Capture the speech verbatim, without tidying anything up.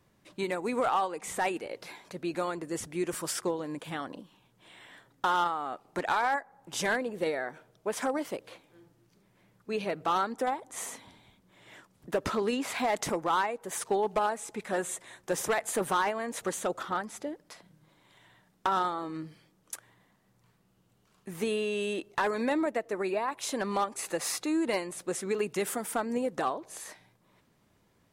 You know, we were all excited to be going to this beautiful school in the county. Uh, but our journey there was horrific. We had bomb threats. The police had to ride the school bus because the threats of violence were so constant. Um, the I remember that the reaction amongst the students was really different from the adults.